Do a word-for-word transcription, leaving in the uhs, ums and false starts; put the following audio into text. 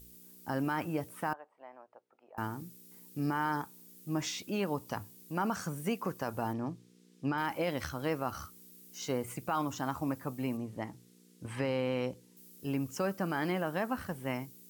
על מה יצר אצלנו את הפגיעה, מה משאיר אותה, מה מחזיק אותה בנו, מה הערך, הרווח שסיפרנו שאנחנו מקבלים מזה, ולמצוא את המענה לרווח הזה